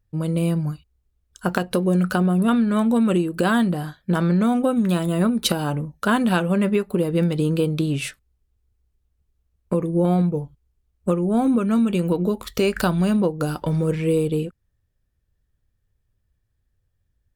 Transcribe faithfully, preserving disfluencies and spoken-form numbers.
emwe n'emwe. Akatogo nikamanywa munonga omuri Uganda na munonga omu myanya y'omukyaro kandi hariho n'ebyokurya by'emiringo endiijo. Oruwombo Oruwombo n'omuringo gw'okuteekamu emboga omu rureere.